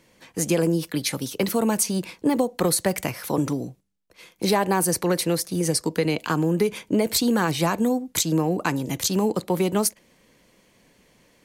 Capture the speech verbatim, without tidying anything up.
sděleních klíčových informací nebo prospektech fondů. Žádná ze společností ze skupiny Amundi nepřijímá žádnou přímou ani nepřímou odpovědnost